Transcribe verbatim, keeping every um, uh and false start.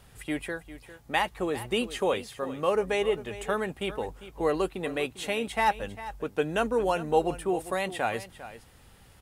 future? Matco is the choice for motivated, determined people who are looking to make change happen with the number one mobile tool franchise